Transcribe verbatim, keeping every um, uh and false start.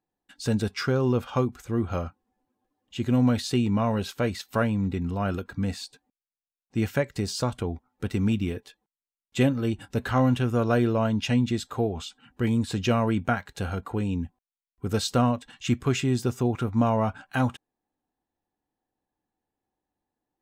sends a trill of hope through her. She can almost see Mara's face framed in lilac mist. The effect is subtle but immediate. Gently, the current of the ley line changes course, bringing Sajari back to her queen. With a start, she pushes the thought of Mara out